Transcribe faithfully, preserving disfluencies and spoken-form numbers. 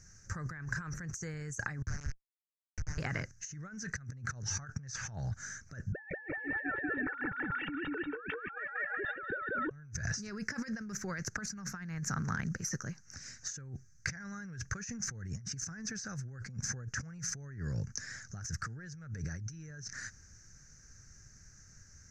program conferences. I run, I edit. She runs a company called Harkness Hall, but LearnVest. Yeah, we covered them before. It's personal finance online, basically. So Caroline was pushing forty, and she finds herself working for a twenty-four-year-old. Lots of charisma, big ideas.